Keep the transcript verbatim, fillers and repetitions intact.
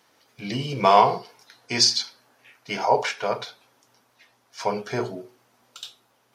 Lima ist die Hauptstadt von Peru.